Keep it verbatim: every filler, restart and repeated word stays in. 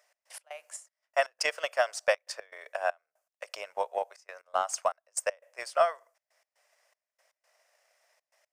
flags. And it definitely comes back to, um, again, what, what we said in the last one, is that there's no